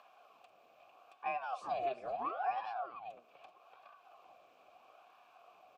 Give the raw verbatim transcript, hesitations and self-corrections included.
I have your